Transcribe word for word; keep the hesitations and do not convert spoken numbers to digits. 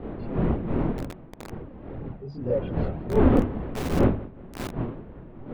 This is actually